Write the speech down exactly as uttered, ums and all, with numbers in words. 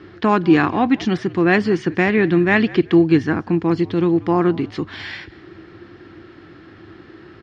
Todija obično se povezuje sa periodom velike tuge za kompozitorovu porodicu.